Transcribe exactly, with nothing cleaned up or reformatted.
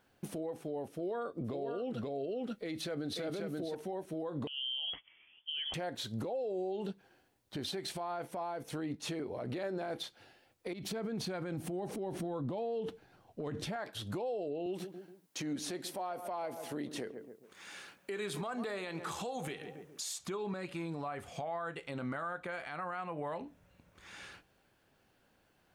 four four four gold, gold, eight seven seven, four four four gold. Text GOLD to six five five three two. Again, that's eight seven seven, four four four gold, or text GOLD to six five five three two. It is Monday, and COVID still making life hard in America and around the world.